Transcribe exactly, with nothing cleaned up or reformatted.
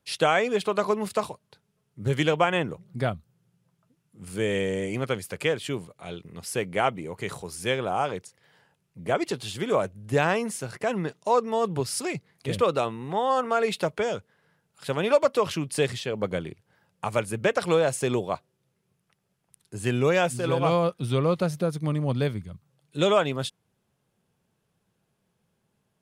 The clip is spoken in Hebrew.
שתיים, יש לו דקות מובטחות. בווילרבן אין לו. גם. ואם אתה מסתכל, שוב, על נושא גבי, אוקיי, חוזר לארץ, גבי צ'טשווילי הוא עדיין שחקן מאוד מאוד בוסרי. כן. יש לו עוד המון מה להשתפר. עכשיו, אני לא בטוח שהוא צריך להישאר בגליל, אבל זה בטח לא יעשה לו רע. זה לא יעשה זה לו לא, רע. זו לא אותה סיטואציה כמו נמרוד לוי גם. לא, לא, אני מש...